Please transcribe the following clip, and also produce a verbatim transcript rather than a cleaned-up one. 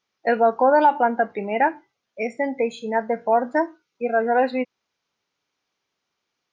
El balcó de la planta primera és enteixinat de forja i rajoles vidriades.